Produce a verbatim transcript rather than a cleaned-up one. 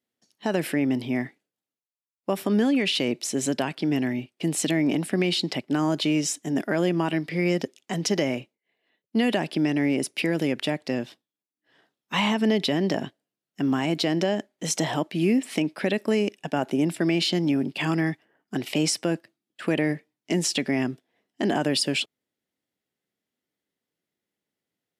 Heather Freeman here. While Familiar Shapes is a documentary considering information technologies in the early modern period and today, no documentary is purely objective. I have an agenda, and my agenda is to help you think critically about the information you encounter on Facebook, Twitter, Instagram, and other social